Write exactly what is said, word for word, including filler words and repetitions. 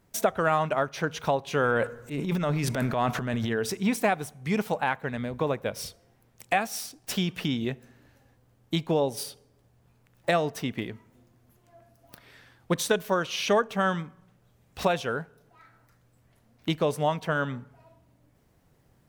stuck around our church culture, even though he's been gone for many years. He used to have this beautiful acronym. It would go like this: S T P equals L T P, which stood for short-term pleasure equals long-term